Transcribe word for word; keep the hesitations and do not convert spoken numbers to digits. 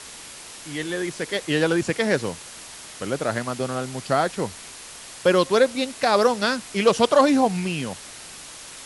Y él le dice, ¿qué? Y ella le dice, ¿qué es eso? Pues le traje McDonald's al muchacho. Pero tú eres bien cabrón, ¿ah? ¿eh? Y los otros hijos míos.